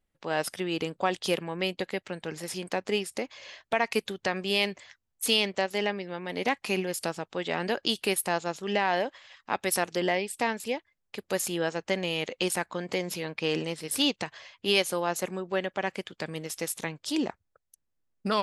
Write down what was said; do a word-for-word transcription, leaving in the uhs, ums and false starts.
pueda escribir en cualquier momento que de pronto él se sienta triste, para que tú también sientas de la misma manera que lo estás apoyando y que estás a su lado a pesar de la distancia, que pues sí vas a tener esa contención que él necesita y eso va a ser muy bueno para que tú también estés tranquila. No,